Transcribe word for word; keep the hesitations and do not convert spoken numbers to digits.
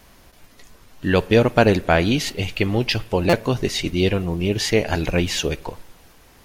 Lo peor para el país es que muchos polacos decidieron unirse al rey sueco.